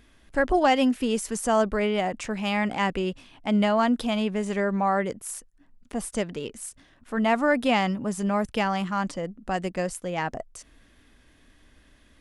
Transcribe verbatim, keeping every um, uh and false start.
Purple Wedding Feast was celebrated at Treherne Abbey, and no uncanny visitor marred its festivities, for never again was the North Gallery haunted by the ghostly abbot.